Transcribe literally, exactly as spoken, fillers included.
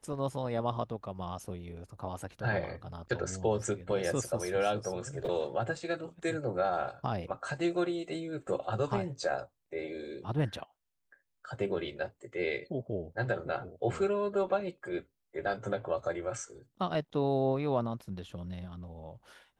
通のそのヤマハとか、まあそういう川崎とかがあるはい。かなとはちょっとスポー思うんですけど、ツっぽいやそうそうつとかもいろいろあると思うんでそうそうそう。すけど、私が乗ってるのが、はい。まあ、カテゴリーで言うと、アドベはい。ンチャーっていうアドベンチャー。カテゴリーになってて、ほうほうなんだろうな、ほうほうほう。オフロードバイクってなんとなくわかります？あ、えっと、要はなんつうんでしょうね。あの、